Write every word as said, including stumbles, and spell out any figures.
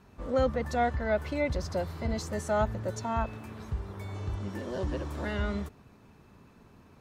A little bit darker up here just to finish this off at the top. Maybe a little bit of brown.